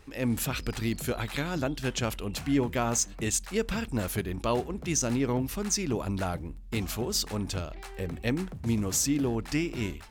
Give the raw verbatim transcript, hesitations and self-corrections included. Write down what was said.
im Fachbetrieb für Agrar-, Landwirtschaft und Biogas ist Ihr Partner für den Bau und die Sanierung von Siloanlagen. Infos unter m m Bindestrich silo punkt de.